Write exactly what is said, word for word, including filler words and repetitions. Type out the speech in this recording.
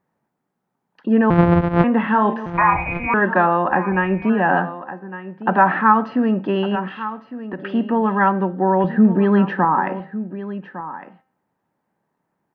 you know, trying to help a year ago as an idea about how to engage the people around the world who really try, who really try.